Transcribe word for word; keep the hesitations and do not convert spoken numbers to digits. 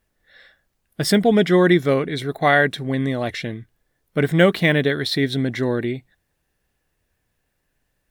A simple majority vote is required to win the election, but if no candidate receives a majority,